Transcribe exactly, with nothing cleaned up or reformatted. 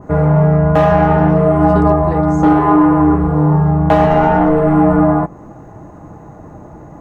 Philiplex.